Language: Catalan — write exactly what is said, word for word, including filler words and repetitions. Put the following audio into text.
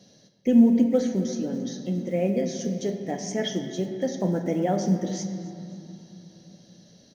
Té múltiples funcions, entre elles subjectar certs objectes o materials entre si.